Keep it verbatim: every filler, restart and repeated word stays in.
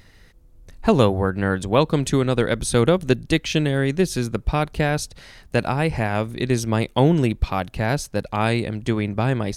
Hello, word nerds. Welcome to another episode of The Dictionary. This is the podcast that I have. It is my only podcast that I am doing by myself.